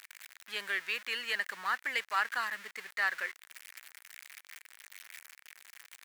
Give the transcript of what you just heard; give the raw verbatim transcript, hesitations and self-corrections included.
எங்கள் வீட்டில் எனக்கு மாப்பிள்ளை பார்க்க ஆரம்பித்து விட்டார்கள்.